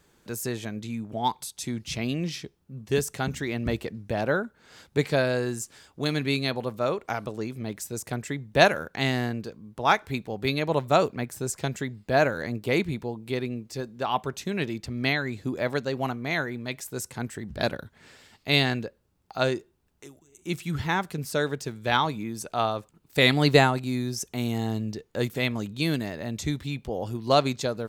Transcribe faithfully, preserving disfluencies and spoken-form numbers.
decision. Do you want to change this country and make it better? Because women being able to vote, I believe, makes this country better. And black people being able to vote makes this country better. And gay people getting to the opportunity to marry whoever they want to marry makes this country better. And uh, if you have conservative values of family values and a family unit and two people who love each other